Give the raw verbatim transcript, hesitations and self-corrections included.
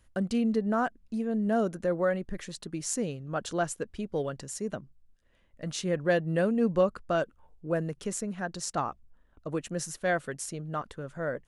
Undine did not even know that there were any pictures to be seen, much less that people went to see them. And she had read no new book but When the Kissing Had to Stop, of which Missus Fairford seemed not to have heard.